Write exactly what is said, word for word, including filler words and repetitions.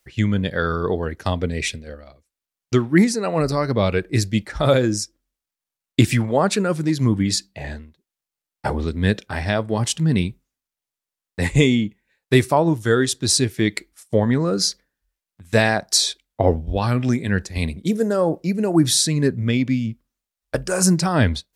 human error, or a combination thereof. The reason I want to talk about it is because if you watch enough of these movies, and I will admit I have watched many, they they follow very specific formulas that are wildly entertaining. Even though even though we've seen it maybe a dozen times,